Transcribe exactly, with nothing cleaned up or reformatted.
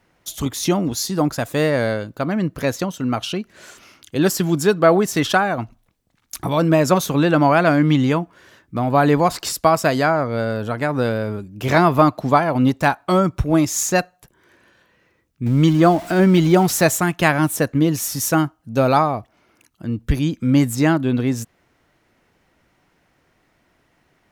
construction aussi, donc ça fait euh, quand même une pression sur le marché. Et là, si vous dites, ben oui, c'est cher, avoir une maison sur l'île de Montréal à un million, ben on va aller voir ce qui se passe ailleurs. Euh, je regarde euh, Grand Vancouver, on est à un virgule sept million, un million sept cent quarante-sept mille six cents dollars, un prix médian d'une résidence.